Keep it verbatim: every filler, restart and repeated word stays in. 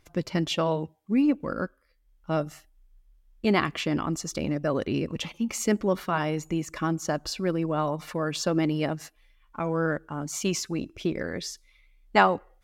potential rework of inaction on sustainability, which I think simplifies these concepts really well for so many of our uh, C-suite peers. Now,